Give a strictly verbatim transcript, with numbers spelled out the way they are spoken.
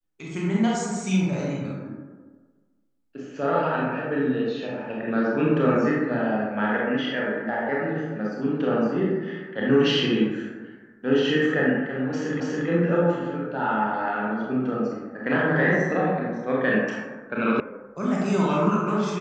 الفيلمين نفس السين تقريبا. الصراحة أنا بحب الشبح، لكن مسجون ترانزيت ما ما عجبنيش قوي. اللي عجبني في مسجون ترانزيت كان نور الشريف. نور الشريف كان كان ممثل جامد قوي في الفيلم بتاع مسجون ترانزيت، لكن أحمد عز الصراحة كان مستواه كان كان رضا. اقول لك ايه، هو نور نور